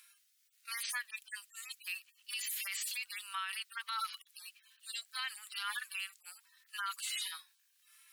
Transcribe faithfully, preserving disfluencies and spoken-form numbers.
ਮੈਂ ਸਾਡੇ ਕੰਪਨੀ ਦੇ ਇਸ ਫੈਸਲੇ ਦੇ ਮਾੜੇ ਪ੍ਰਭਾਵ ਉੱਤੇ ਲੋਕਾਂ ਨੂੰ ਜਾਣ ਦੇਣ ਤੋਂ ਨਾਖੁਸ਼ ਹਾਂ।